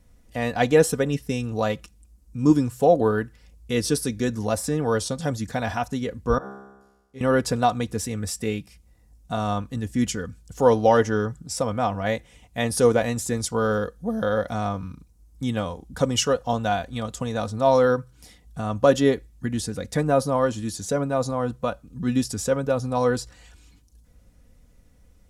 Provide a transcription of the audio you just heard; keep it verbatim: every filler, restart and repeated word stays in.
And I guess if anything, like moving forward, it's just a good lesson where sometimes you kind of have to get burned in order to not make the same mistake um, in the future for a larger sum amount, right? And so that instance where where um, you know, coming short on that, you know, twenty thousand dollars um, budget reduces like ten thousand dollars, reduced to seven thousand dollars, but reduced to seven thousand dollars.